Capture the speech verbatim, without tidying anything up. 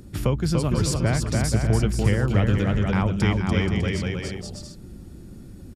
focuses on respect and supportive care rather than outdated labels.